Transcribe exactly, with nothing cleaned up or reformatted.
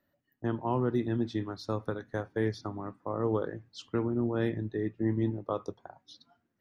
I am already imaging myself at a cafe somewhere far away, scribbling away and daydreaming about the past.